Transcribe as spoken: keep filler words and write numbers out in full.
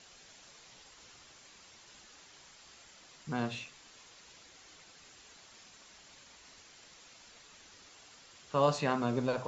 ماشي. خلاص يا عم هجيب لك